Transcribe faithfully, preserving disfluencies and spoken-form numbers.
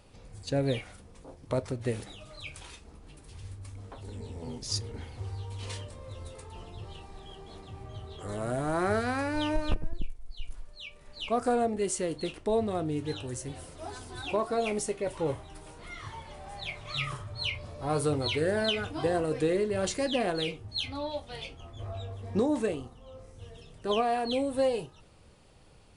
Já vê. O pato dele. Em cima. Ah. Qual que é o nome desse aí? Tem que pôr o nome aí depois, hein? Qual que é o nome que você quer pôr? A zona dela, Nuvem. Dela ou dele? Acho que é dela, hein? Nuvem. Nuvem? Então vai a nuvem.